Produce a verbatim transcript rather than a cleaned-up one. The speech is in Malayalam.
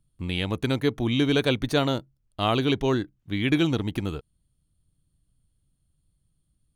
നിയമത്തിനൊക്കെ പുല്ലുവില കൽപ്പിച്ചാണ് ആളുകൾ ഇപ്പോൾ വീടുകൾ നിർമ്മിക്കുന്നത്.